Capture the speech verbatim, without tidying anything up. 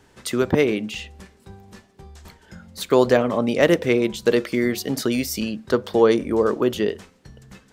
to a page. Scroll down on the edit page that appears until you see Deploy Your Widget.